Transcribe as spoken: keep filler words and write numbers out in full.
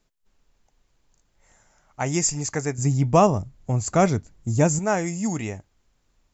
а если не сказать заебало он скажет я знаю юрия